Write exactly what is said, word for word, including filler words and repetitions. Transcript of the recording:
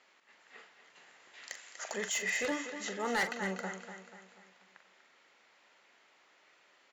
включи фильм зеленая книга